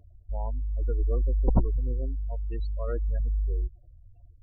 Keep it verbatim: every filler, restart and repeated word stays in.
formed as a result of the platonism of this orogenic phase.